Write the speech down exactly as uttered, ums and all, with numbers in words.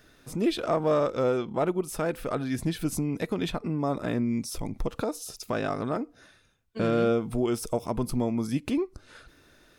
Nicht, aber äh, war eine gute Zeit. Für alle, die es nicht wissen, Ecke und ich hatten mal einen Song-Podcast, zwei Jahre lang, mhm. äh, wo es auch ab und zu mal um Musik ging.